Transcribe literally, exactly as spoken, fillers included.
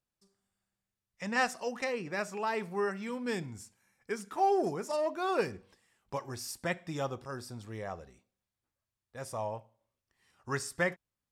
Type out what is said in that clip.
And that's okay. That's life. We're humans. It's cool. It's all good. But respect the other person's reality. That's all. Respect